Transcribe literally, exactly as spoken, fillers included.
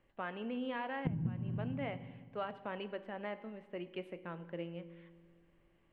पानी नहीं आ रहा है, पानी बंद है, तो आज पानी बचाना है तो हम इस तरीके से काम करेंगे।